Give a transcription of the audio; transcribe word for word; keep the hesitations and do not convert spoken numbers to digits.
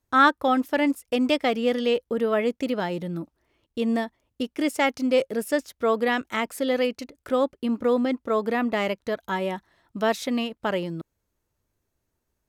ആ കോൺഫറൻസ് എന്റെ കരിയറിലെ ഒരു വഴിത്തിരിവായിരുന്നു. ഇന്ന് ഇക്രിസാറ്റിന്റെ research programme accelerated crop improvement programme director ആയ വർഷനെ പറയുന്നു.